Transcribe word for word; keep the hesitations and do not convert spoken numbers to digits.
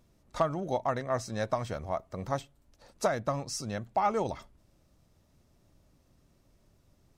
他如果二零二四年当选的话，等他再当四年，八六了。